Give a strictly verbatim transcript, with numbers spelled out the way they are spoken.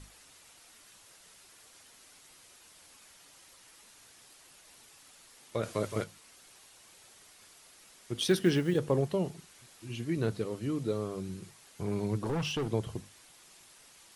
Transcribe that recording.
Ouais, ouais, ouais. Tu sais ce que j'ai vu il y a pas longtemps? J'ai vu une interview d'un un grand chef d'entreprise